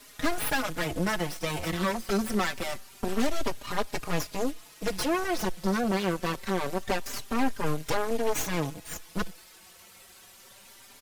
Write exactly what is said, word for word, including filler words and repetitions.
Come celebrate Mother's Day at Whole Foods Market. Ready to pop the question? The jewelers at Blue Mail dot com have got sparkle down to a science. With